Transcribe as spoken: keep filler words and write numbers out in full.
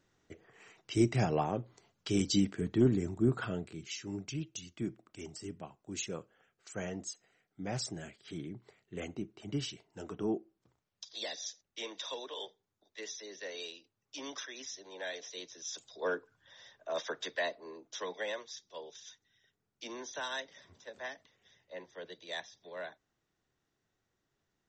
Titala Keji Pyodu Lingu Kangi Shungji Jidu Genzeba Gusho Franz Messner He Landip Tindishi Nangado. Yes, in total, this is a increase in the United States' support uh, for Tibetan programs, both inside Tibet and for the diaspora